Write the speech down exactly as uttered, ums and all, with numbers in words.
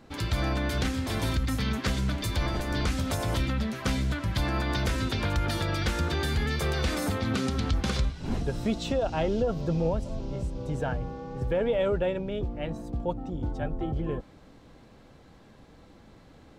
The feature I love the most is design. It's very aerodynamic and sporty, cantik gila.